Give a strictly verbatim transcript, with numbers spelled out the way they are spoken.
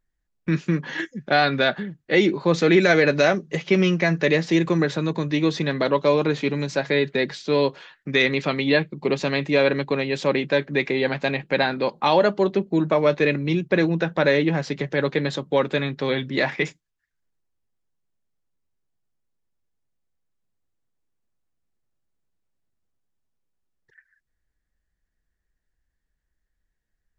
Anda. Hey, Josoli, la verdad es que me encantaría seguir conversando contigo. Sin embargo, acabo de recibir un mensaje de texto de mi familia, que curiosamente iba a verme con ellos ahorita, de que ya me están esperando. Ahora, por tu culpa, voy a tener mil preguntas para ellos, así que espero que me soporten en todo el viaje.